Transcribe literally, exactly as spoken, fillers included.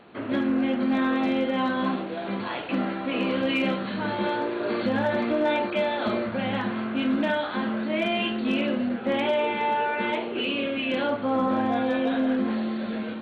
The midnight hour, I can feel your pulse, just like a prayer. You know I'll take you there. I hear your voice.